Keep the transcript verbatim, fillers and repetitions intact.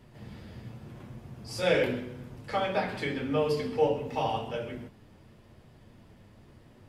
So, coming back to the most important part that we